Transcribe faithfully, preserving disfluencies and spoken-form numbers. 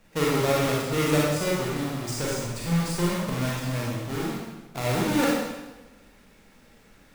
Hey everybody, on today's episode we're going to be discussing Tombstone from nineteen ninety-three. Uh, we